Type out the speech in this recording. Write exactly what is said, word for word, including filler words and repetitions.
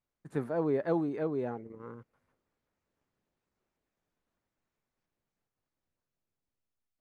سنسيتيف قوي قوي قوي يعني ما.